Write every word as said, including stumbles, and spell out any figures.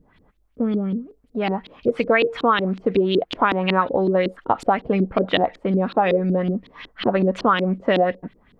Yeah, it's a great time to be trying out all those upcycling projects in your home and having the time to